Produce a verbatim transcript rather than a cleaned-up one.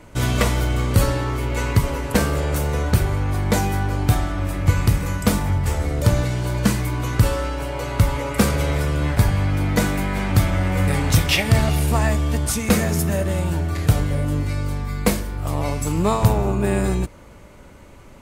And you can't fight the tears that ain't coming all the moment.